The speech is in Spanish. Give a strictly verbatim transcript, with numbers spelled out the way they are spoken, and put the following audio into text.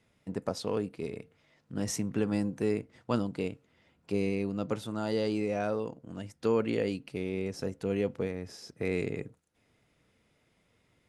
pasó y que no es simplemente, bueno, que, que una persona haya ideado una historia y que esa historia pues eh,